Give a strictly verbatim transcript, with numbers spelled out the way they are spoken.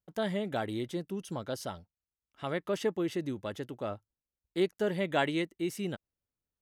आतां हे गाडयेचें तूंच म्हाका सांग. हांवें कशे पयशे दिवपाचे तुका? एक तर हे गाडयेंत एसी ना.